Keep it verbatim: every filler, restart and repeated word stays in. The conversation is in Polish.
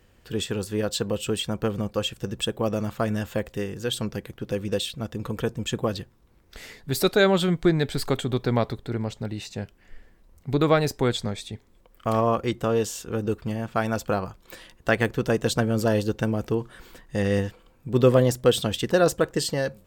który się rozwija, trzeba czuć, na pewno to się wtedy przekłada na fajne efekty. Zresztą tak jak tutaj widać na tym konkretnym przykładzie. Wiesz co, to ja może bym płynnie przeskoczył do tematu, który masz na liście. Budowanie społeczności. O, i to jest według mnie fajna sprawa. Tak jak tutaj też nawiązałeś do tematu, yy, budowanie społeczności. Teraz praktycznie